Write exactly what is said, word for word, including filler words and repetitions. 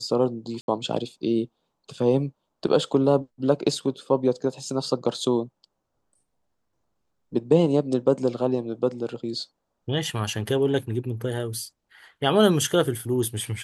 اسرار نضيفه مش عارف ايه. انت فاهم؟ متبقاش كلها بلاك اسود في ابيض كده تحس نفسك جرسون. بتبين يا ابني البدله الغاليه من البدله الرخيصه. ماشي، ما عشان كده بقول لك نجيب من تاي هاوس. يعني عموما المشكله في الفلوس، مش